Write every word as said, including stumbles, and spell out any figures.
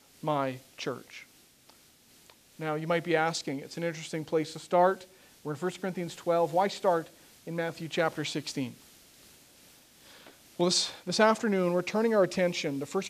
my church. Now, you might be asking, it's an interesting place to start. We're in First Corinthians twelve. Why start in Matthew chapter sixteen? Well, this, this afternoon, we're turning our attention to First